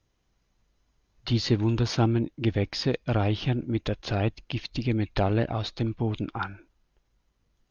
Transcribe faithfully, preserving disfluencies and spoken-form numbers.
Diese wundersamen Gewächse reichern mit der Zeit giftige Metalle aus dem Boden an.